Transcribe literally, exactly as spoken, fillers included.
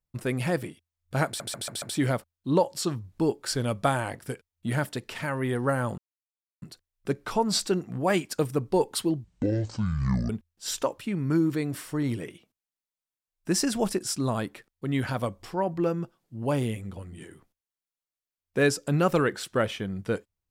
something heavy. Perhaps you have lots of books in a bag that you have to carry around. The constant weight of the books will bother you and stop you moving freely. This is what it's like when you have a problem weighing on you. There's another expression that